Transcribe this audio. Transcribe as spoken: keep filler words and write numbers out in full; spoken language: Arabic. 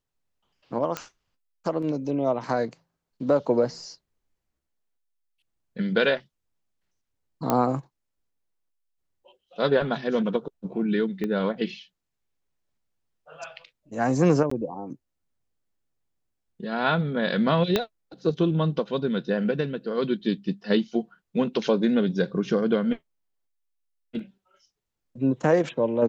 ولا خرب من الدنيا ولا حاجة. باكو بس. امبارح. اه. طب يا عم حلو، انا باكل كل يوم كده وحش. يعني عايزين نزود يا عم. يا عم ما هو يا اسطى، طول ما انت فاضي ما ت- يعني بدل ما تقعدوا ت- تتهايفوا وانتوا فاضيين ما بتذاكروش، اقعدوا اعملوا. بنتهيفش والله،